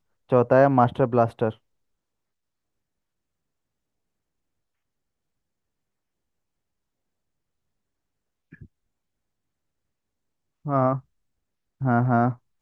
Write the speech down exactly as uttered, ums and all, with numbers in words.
चौथा है master blaster. हाँ हाँ हाँ।